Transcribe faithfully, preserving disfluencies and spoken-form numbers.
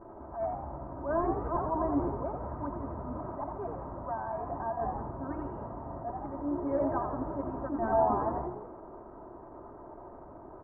We're on Catwoman's Wick, which is the second ride out of the three that's going to be here in Gotham City from now on.